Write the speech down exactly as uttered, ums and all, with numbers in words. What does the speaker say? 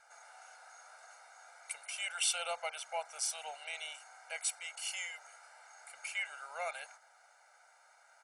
computer setup. I just bought this little mini X B Cube computer to run it.